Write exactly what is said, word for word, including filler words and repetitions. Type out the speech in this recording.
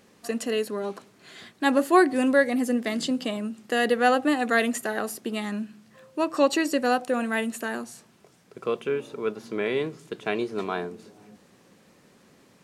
in today's world. Now, before Gutenberg and his invention came, the development of writing styles began. What cultures developed their own writing styles? The cultures were the Sumerians, the Chinese, and the Mayans.